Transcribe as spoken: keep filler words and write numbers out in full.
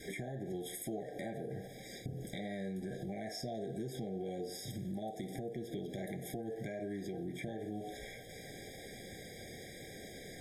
chargeables forever. And when I saw that this one was multi-purpose, goes back and forth, batteries or rechargeable,